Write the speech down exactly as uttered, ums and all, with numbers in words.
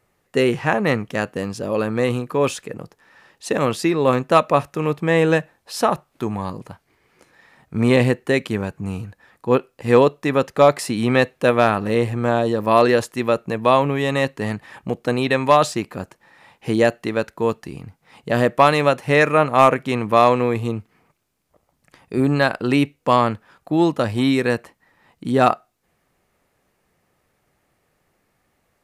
Ei hänen kätensä ole meihin koskenut. Se on silloin tapahtunut meille sattumalta. Miehet tekivät niin. He ottivat kaksi imettävää lehmää ja valjastivat ne vaunujen eteen, mutta niiden vasikat he jättivät kotiin. Ja he panivat Herran arkin vaunuihin ynnä lippaan kultahiiret ja